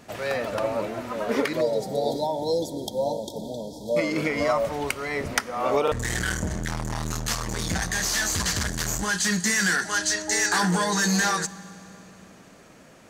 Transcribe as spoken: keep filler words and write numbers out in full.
Man, dog. You niggas, man, y'all raised me, bro. Come on, yeah, y'all fools raised me, dog. What up? Lunch and dinner. I'm rolling out.